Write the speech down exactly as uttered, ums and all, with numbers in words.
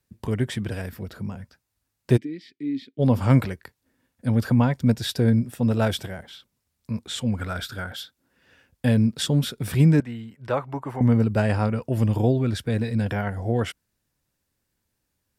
productiebedrijf wordt gemaakt. Dit is, is onafhankelijk en wordt gemaakt met de steun van de luisteraars. Sommige luisteraars. En soms vrienden die dagboeken voor me willen bijhouden of een rol willen spelen in een rare hoorspel.